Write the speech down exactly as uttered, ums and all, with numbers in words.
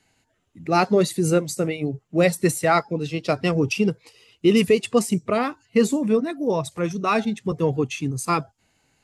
Lá nós fizemos também o, o S D C A, quando a gente já tem a rotina. Ele veio, tipo assim, para resolver o negócio, para ajudar a gente a manter uma rotina, sabe?